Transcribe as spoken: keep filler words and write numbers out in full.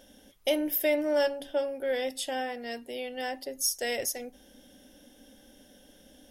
In Finland, Hungary, China, the United States and